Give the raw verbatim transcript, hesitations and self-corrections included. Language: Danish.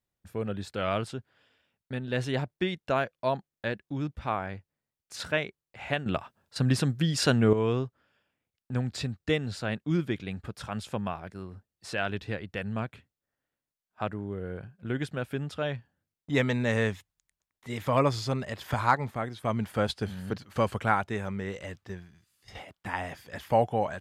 forunderlig størrelse. Men Lasse, jeg har bedt dig om at udpege tre handler, som ligesom viser noget, nogle tendenser, en udvikling på transfermarkedet, særligt her i Danmark. Har du øh, lykkes med at finde tre? Jamen, øh, det forholder sig sådan, at Verhagen faktisk var min første, mm. for, for at forklare det her med, at, øh, der er, at foregår, at